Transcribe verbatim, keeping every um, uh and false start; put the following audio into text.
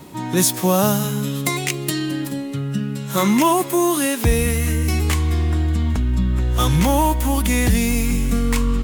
L'espoir, un mot pour rêver, un mot pour guérir.